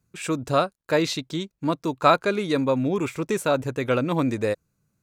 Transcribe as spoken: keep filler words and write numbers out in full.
ಶುದ್ಧ, ಕೈಶಿಕಿ ಮತ್ತು ಕಾಕಲಿ ಎಂಬ ಮೂರು ಶ್ರುತಿ ಸಾಧ್ಯತೆಗಳನ್ನು ಹೊಂದಿದೆ.